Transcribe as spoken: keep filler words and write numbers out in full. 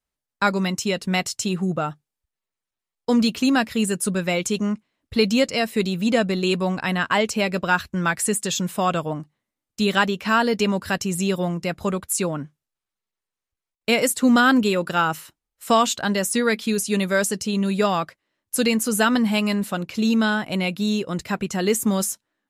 argumentiert Matt T. Huber. Um die Klimakrise zu bewältigen, plädiert er für die Wiederbelebung einer althergebrachten marxistischen Forderung, die radikale Demokratisierung der Produktion. Er ist Humangeograph, forscht an der Syracuse University, New York, zu den Zusammenhängen von Klima, Energie und Kapitalismus